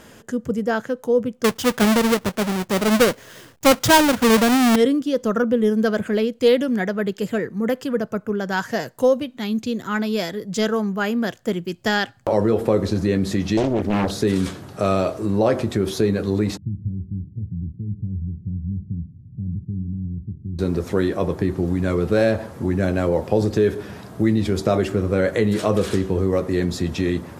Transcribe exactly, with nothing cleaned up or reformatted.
புதிதாக கோவிட் தொற்று கண்டறியப்பட்டதனை தொடர்ந்து தொற்றாளர்களுடன் நெருங்கிய தொடர்பில் இருந்தவர்களை தேடும் நடவடிக்கைகள் முடக்கிவிடப்பட்டுள்ளதாக கோவிட் நைன்டீன் ஆணையர் ஜெரோம் வைமர் தெரிவித்தார். Our real focus is the M C G. We've now seen uh, likely to have seen at least and the three other people we know are there, we now know are positive. We need to establish whether there are any other people who are at the M C G.